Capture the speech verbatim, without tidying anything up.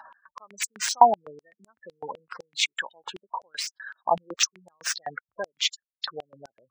promising solemnly that nothing will influence you to alter the course on which we now stand pledged to one another.